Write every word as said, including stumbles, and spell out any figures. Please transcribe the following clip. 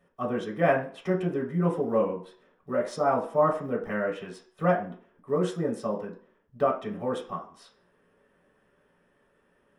Others again, stripped of their beautiful robes, were exiled far from their parishes, threatened, grossly insulted, ducked in horse ponds.